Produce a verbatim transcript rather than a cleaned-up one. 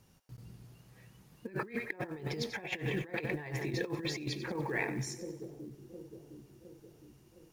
The Greek government is pressured to recognize these overseas programs.